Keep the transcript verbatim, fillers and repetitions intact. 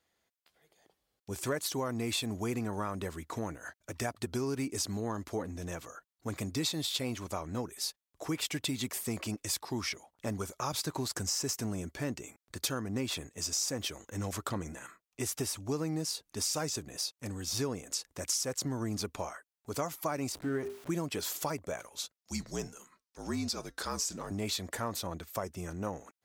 Very good. With threats to our nation waiting around every corner, adaptability is more important than ever. When conditions change without notice, quick strategic thinking is crucial. And with obstacles consistently impending, determination is essential in overcoming them. It's this willingness, decisiveness, and resilience that sets Marines apart. With our fighting spirit, we don't just fight battles, we win them. Marines are the constant our nation counts on to fight the unknown.